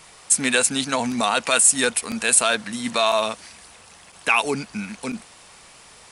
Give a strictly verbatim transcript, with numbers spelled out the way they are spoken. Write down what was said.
dass mir das nicht noch einmal passiert und deshalb lieber da unten. Und